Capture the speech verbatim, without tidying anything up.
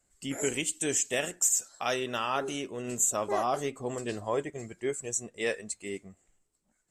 Die Berichte Sterckx, Ainardi und Savary kommen den heutigen Bedürfnissen eher entgegen.